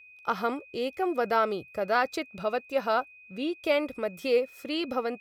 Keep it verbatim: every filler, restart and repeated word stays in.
अहम् एकं वदामि कदाचित् भवत्यः वीकेण्ड् मध्ये फ्री भवन्ति